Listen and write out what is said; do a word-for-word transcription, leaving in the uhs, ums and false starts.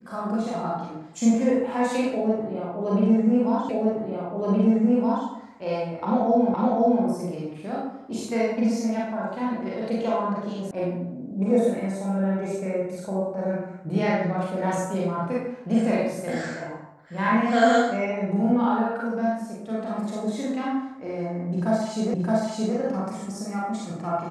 Kargaşa hakim. Çünkü her şey ola, ya, olabilirliği var, ola, ya, olabilirliği var e, ama, olma, ama olmaması gerekiyor. İşte birisini yaparken e, öteki alandaki insan, e, biliyorsun en son dönemde işte psikologların diğer bir baş belası diyeyim artık, dil terapistleri. Yani e, bununla alakalı ben sektörde çalışırken e, birkaç kişiyle birkaç kişiyle de tartışmasını yapmıştım, takip